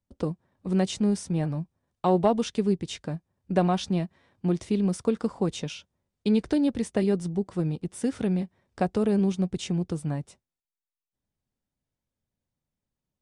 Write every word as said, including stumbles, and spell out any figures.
в ночную смену, а у бабушки выпечка, домашняя, мультфильмы сколько хочешь, и никто не пристает с буквами и цифрами, которые нужно почему-то знать.